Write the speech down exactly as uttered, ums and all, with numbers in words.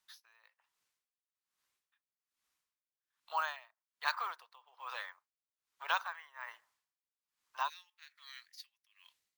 してもうね、ヤクルト東邦だよ。村上いない。長岡君ショートの